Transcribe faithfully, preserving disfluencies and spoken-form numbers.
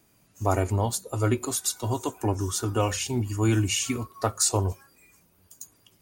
Barevnost a velikost tohoto plodu se v dalším vývoji liší od taxonu.